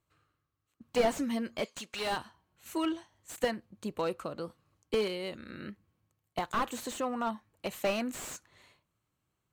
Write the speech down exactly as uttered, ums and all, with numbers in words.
det er simpelthen, at de bliver fuldstændig boykottet. Øh, af radiostationer, af fans.